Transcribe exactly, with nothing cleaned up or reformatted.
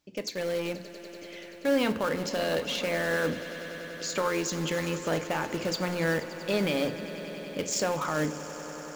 I think it's really, really important to share stories and journeys like that, because when you're in it, it's so hard